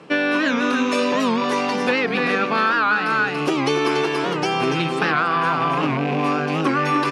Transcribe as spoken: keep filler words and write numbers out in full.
Baby, have I really found one?